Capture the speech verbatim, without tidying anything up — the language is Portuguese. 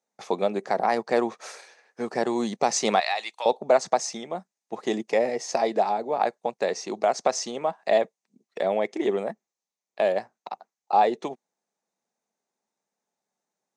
afogando e, cara, ah, eu quero, eu quero ir pra cima. Aí ele coloca o braço pra cima, porque ele quer sair da água, aí acontece, o braço pra cima é, é um equilíbrio, né? É, aí tu